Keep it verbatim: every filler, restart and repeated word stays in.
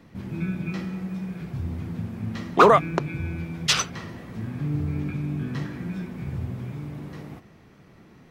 ほら。